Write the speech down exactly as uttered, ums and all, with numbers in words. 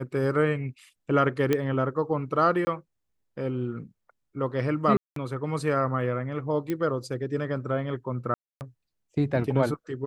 meter en el, arquer, en el arco contrario el, lo que es el balón. Sí. No sé cómo se llamará en el hockey, pero sé que tiene que entrar en el contrario. Sí, tal tiene cual. Esos tipos